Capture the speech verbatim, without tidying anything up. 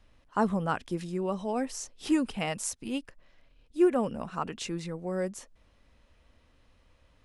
I will not give you a horse. You can't speak. You don't know how to choose your words.